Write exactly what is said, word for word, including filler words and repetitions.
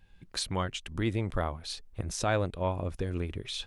marched breathing prowess in silent awe of their leaders.